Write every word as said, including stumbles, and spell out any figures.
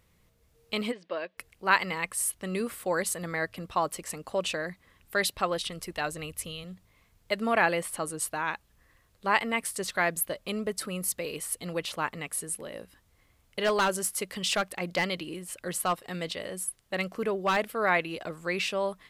In his book, Latinx, The New Force in American Politics and Culture, first published in two thousand eighteen, Ed Morales tells us that Latinx describes the in-between space in which Latinxes live. It allows us to construct identities or self-images that include a wide variety of racial,